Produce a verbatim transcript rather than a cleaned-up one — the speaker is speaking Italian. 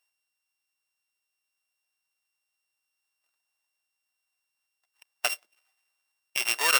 Il rigore